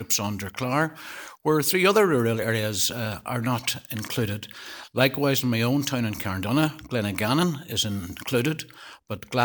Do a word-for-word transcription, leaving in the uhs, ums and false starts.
under Clogher, where three other rural areas uh, are not included. Likewise, in my own town in Carndonagh, Glenaganon is included, but Glasgow